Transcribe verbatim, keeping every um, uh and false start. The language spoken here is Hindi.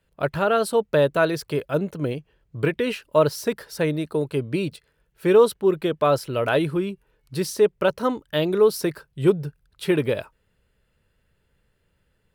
अठारह सौ पैंतालीस के अंत में, ब्रिटिश और सिख सैनिकों के बीच फ़िरोज़पुर के पास लड़ाई हुई, जिससे प्रथम एंग्लो सिख युद्ध छिड़ गया।